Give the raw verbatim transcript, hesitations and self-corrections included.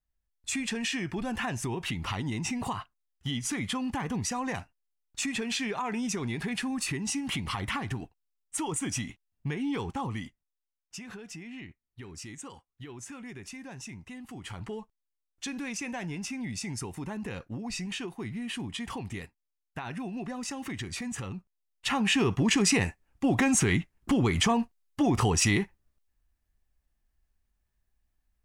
屈臣氏不断探索品牌年轻化，以最终带动销量。屈臣氏二零一九年推出全新品牌态度，做自己，没有道理。结合节日有节奏、有策略的阶段性颠覆传播，针对现代年轻女性所负担的无形社会约束之痛点，打入目标消费者圈层，唱设不设限，不跟随，不伪装，不妥协。